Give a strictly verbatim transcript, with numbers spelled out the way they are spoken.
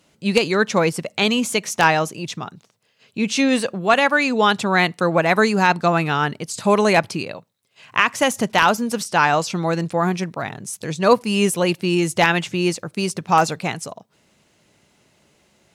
You get your choice of any six styles each month. You choose whatever you want to rent for whatever you have going on. It's totally up to you. Access to thousands of styles from more than four hundred brands. There's no fees, late fees, damage fees, or fees to pause or cancel.